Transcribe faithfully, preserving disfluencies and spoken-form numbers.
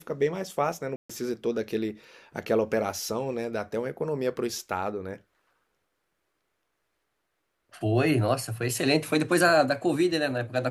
fica bem mais fácil, né? Não precisa de toda aquele, aquela operação, né? Dá até uma economia para o Estado, né? Foi, nossa, foi excelente. Foi depois da, da Covid, né? Na época da